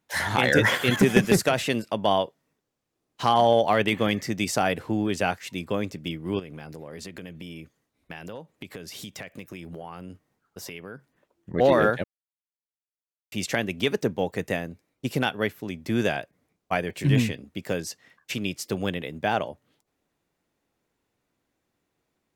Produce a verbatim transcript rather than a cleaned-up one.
into, into the discussions about how are they going to decide who is actually going to be ruling Mandalore. Is it going to be Mando because he technically won the saber, Which or if he's trying to give it to Bo-Katan, he cannot rightfully do that by their tradition mm-hmm. because she needs to win it in battle.